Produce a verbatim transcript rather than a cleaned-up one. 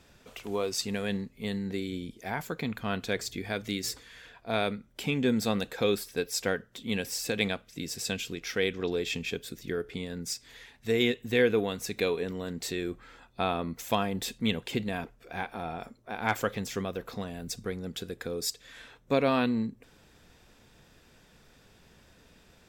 was, you know, in, in the African context, you have these um, kingdoms on the coast that start, you know, setting up these essentially trade relationships with Europeans. They, they're the ones that go inland to um, find, you know, kidnap uh, Africans from other clans, bring them to the coast. But on